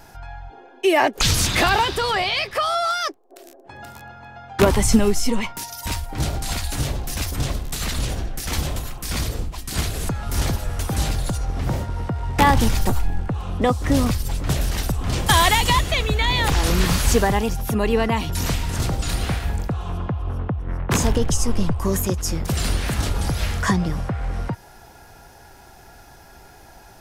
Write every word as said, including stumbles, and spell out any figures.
や、力と栄光を。私の後ろへ。ターゲットロックオン。抗ってみなよ。縛られるつもりはない。射撃諸言構成中。完了。